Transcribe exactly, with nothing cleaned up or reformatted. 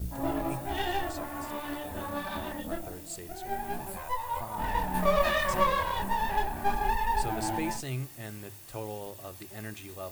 third state is going to be at five. So the spacing and the total of the energy level